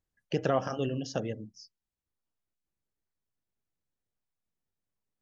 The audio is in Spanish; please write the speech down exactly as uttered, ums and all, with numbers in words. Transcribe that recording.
que trabajando de lunes a viernes.